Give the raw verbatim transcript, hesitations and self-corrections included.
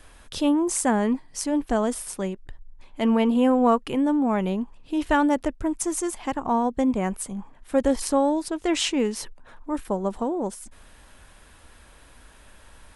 King's son soon fell asleep, and when he awoke in the morning, he found that the princesses had all been dancing, for the soles of their shoes were full of holes.